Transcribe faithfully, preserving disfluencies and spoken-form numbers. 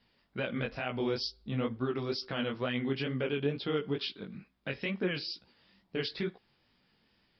that metabolist, you know, brutalist kind of language embedded into it, which I think there's there's two